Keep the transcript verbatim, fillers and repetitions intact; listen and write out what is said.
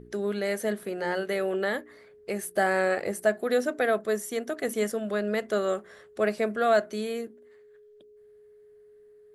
tú lees el final de una, está, está curioso, pero pues siento que sí es un buen método. Por ejemplo, a ti,